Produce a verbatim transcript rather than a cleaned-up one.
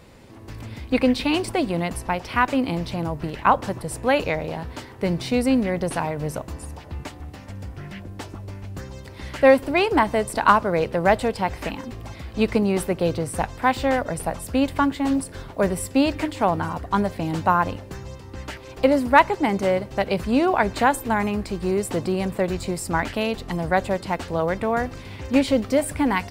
You can change the units by tapping in Channel B Output Display area, then choosing your desired results. There are three methods to operate the Retrotec fan. You can use the gauge's set pressure or set speed functions, or the speed control knob on the fan body. It is recommended that if you are just learning to use the D M thirty-two Smart Gauge and the Retrotec blower door, you should disconnect